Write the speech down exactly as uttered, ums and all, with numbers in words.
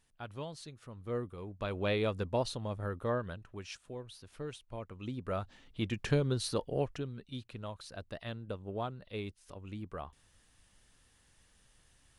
Advancing from Virgo by way of the bosom of her garment, which forms the first part of Libra, he determines the autumn equinox at the end of one eighth of Libra.